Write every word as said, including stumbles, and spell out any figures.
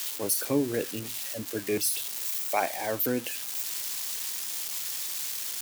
was co-written and produced by Arvid